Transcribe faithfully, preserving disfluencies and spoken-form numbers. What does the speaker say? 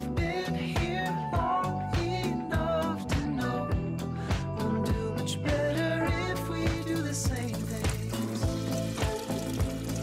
Been here long enough to know we'll do much better if we do the same thing.